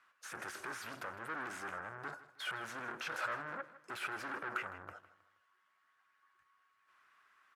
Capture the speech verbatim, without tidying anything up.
Cette espèce vit en Nouvelle-Zélande, sur les îles Chatham et sur les îles Auckland.